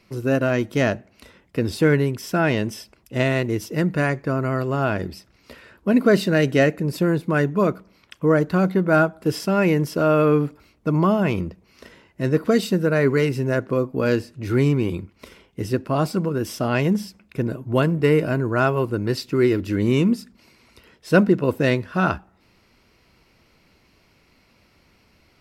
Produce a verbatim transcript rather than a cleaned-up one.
that I get concerning science and its impact on our lives. One question I get concerns my book, where I talk about the science of the mind. And the question that I raised in that book was dreaming. Is it possible that science can one day unravel the mystery of dreams? Some people think, ha,